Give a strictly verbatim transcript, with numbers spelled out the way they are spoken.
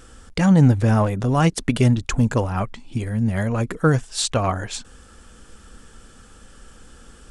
Down in the valley, the lights began to twinkle out here and there like Earth stars.